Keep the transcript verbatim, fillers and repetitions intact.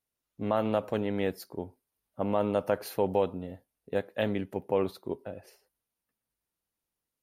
Manna po niemiecku, a manna tak swobodnie, jak Emil po polsku S.